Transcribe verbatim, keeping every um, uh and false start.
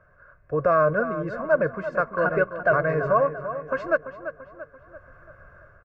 보다는 이 성남에프씨 사건에 관해서 훨씬 더